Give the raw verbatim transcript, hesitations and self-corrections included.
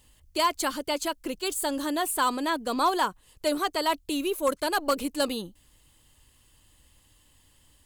त्या चाहत्याच्या क्रिकेट संघानं सामना गमावला तेव्हा त्याला टीव्ही फोडताना बघितलं मी.